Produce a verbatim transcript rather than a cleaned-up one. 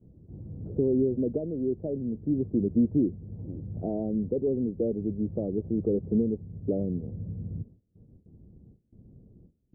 So yes, my gun we were training previously in the G two. Um, that wasn't as bad as the G five. This has got a tremendous blow in there.